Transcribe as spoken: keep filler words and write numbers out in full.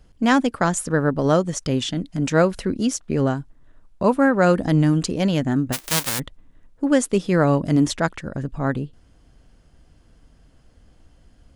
Now they crossed the river below the station and drove through East Beulah, over a road unknown to any of them but Gilbert, who was the hero and instructor of the party.